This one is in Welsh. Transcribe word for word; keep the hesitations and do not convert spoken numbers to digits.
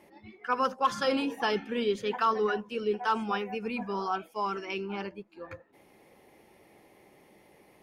Cafodd gwasanaethau brys eu galw yn dilyn damwain ddifrifol ar ffordd eng Ngheredigion.